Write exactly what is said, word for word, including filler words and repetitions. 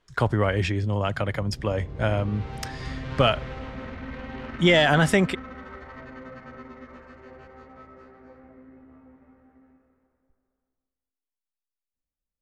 copyright issues and all that kind of come into play. Um, but yeah, and I think